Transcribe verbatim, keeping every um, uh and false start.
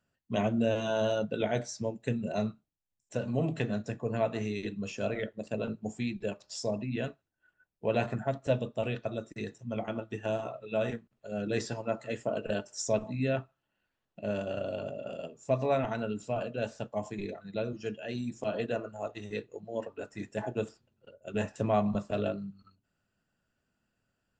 مع أن بالعكس ممكن أن ممكن أن تكون هذه المشاريع مثلا مفيدة اقتصاديا، ولكن حتى بالطريقة التي يتم العمل بها لا يم... آه، ليس هناك أي فائدة اقتصادية، آه، فضلا عن الفائدة الثقافية. يعني لا يوجد أي فائدة من هذه الأمور التي تحدث. الاهتمام مثلا